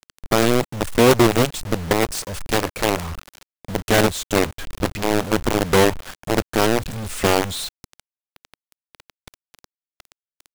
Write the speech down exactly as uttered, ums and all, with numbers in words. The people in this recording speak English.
By before they reached the baths of Caracalla, the carriage stopped. It lay a little above, with a curve in France.